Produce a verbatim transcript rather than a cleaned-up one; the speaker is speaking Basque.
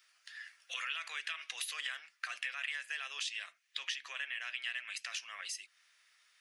Horrelakoetan pozoian kaltegarria ez dela dosia, toxikoaren eraginaren maiztasuna baizik.